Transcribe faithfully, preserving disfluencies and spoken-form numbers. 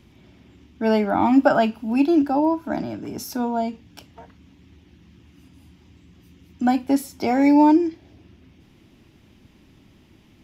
really wrong, but like we didn't go over any of these. So like like this dairy one,